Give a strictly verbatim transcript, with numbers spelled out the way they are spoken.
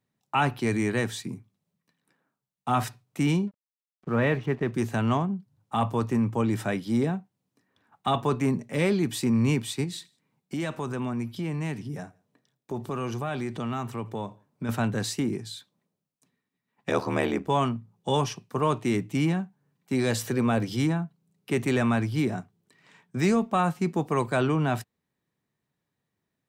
άκερη ρεύση. Αυτή προέρχεται πιθανόν από την πολυφαγία, από την έλλειψη νύψης ή από δαιμονική ενέργεια που προσβάλλει τον άνθρωπο με φαντασίες. Έχουμε λοιπόν ως πρώτη αιτία τη γαστριμαργία και τη λαιμαργία, δύο πάθη που προκαλούν αυτή